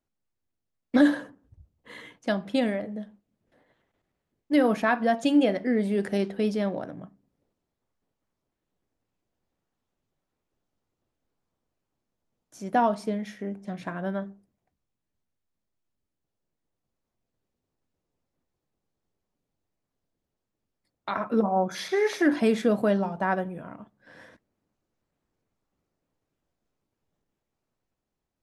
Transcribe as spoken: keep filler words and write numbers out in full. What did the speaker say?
想骗人的。那有啥比较经典的日剧可以推荐我的吗？极道鲜师讲啥的呢？啊，老师是黑社会老大的女儿啊。